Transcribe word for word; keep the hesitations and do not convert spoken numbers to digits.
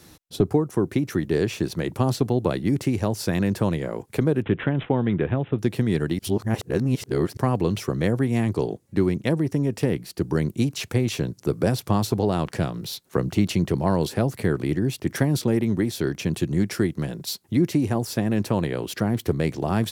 Support for Petri Dish is made possible by U T Health San Antonio, committed to transforming the health of the community. There's problems from every angle, doing everything it takes to bring each patient the best possible outcomes. From teaching tomorrow's healthcare leaders to translating research into new treatments, U T Health San Antonio strives to make lives